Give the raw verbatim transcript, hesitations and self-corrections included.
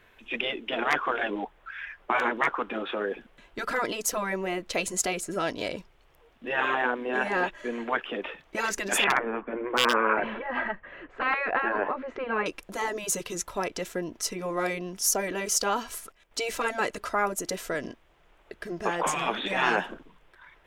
to get get a record label, a record deal. Sorry. You're currently touring with Chasing Status, aren't you? Yeah, I am. Yeah, yeah. It's been wicked. Yeah, I was going to say. It's been mad. Yeah. So um, yeah. obviously, like their music is quite different to your own solo stuff. Do you find like the crowds are different compared to? Oh, yeah. yeah.